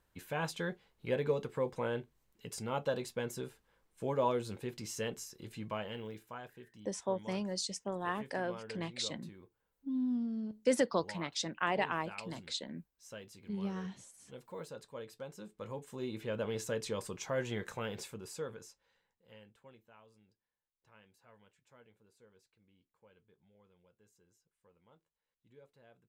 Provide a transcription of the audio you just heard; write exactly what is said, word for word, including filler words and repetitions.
Be faster, you got to go with the Pro plan. It's not that expensive. four dollars and fifty cents if you buy annually, five dollars and fifty cents. This whole thing is just the lack of connection. Mm. Physical connection, eye-to-eye connection. Sites you can monitor. Yes. And of course, that's quite expensive, but hopefully if you have that many sites, you're also charging your clients for the service. And twenty thousand times however much you're charging for the service can be quite a bit more than what this is for the month. You do have to have the